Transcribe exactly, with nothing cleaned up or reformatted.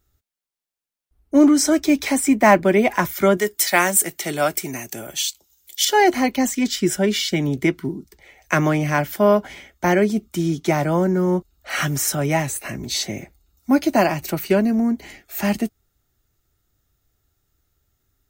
اون روزها که کسی درباره افراد ترنس اطلاعاتی نداشت. شاید هر کسی یه چیزهایی شنیده بود، اما این حرفا برای دیگران و همسایه است همیشه. ما که در اطرافیانمون فرد